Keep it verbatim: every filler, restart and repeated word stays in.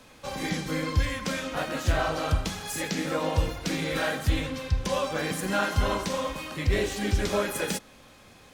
Ты был, ты был от начала всех миров, ты один. Бог, Бог, наш Бог, ты вечный живой царь.